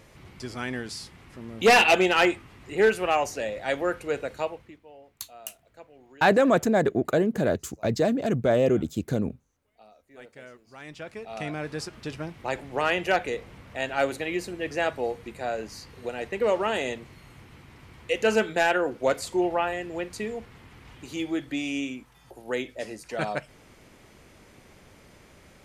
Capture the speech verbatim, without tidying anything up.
designers from a... Yeah, I mean, I here's what I'll say. I worked with a couple people, uh, a couple really... Adama tana da kokarin karatu a Jami'ar Bayero da ke Kano. Like uh, Ryan Juckett uh, came out of Digipen? Like Ryan Juckett, and I was going to use him as an example because when I think about Ryan, it doesn't matter what school Ryan went to, he would be great at his job.